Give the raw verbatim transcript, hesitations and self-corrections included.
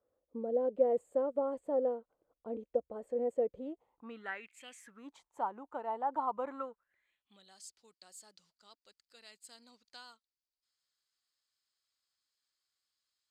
मला गॅसचा वास आला आणि तपासण्यासाठी मी लाईटचा स्विच चालू करायला घाबरलो. मला स्फोटाचा धोका पत्करायचा नव्हता.